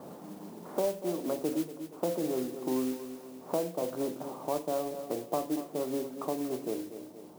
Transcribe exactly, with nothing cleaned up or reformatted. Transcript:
Fairfield Methodist Secondary School, Santa Cruz Hotel and Public Service Commission.